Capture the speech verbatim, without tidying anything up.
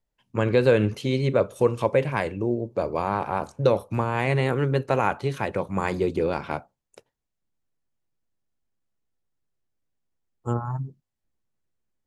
มันก็จะเป็นที่ที่แบบคนเขาไปถ่ายรูปแบบว่าอ่ะดอกไม้อะไรเงี้ยมันเป็นตลาดที่ขายดอกไม้เยอะๆอะครับอ่า